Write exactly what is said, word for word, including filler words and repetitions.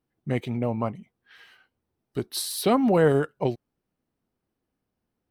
making no money. But somewhere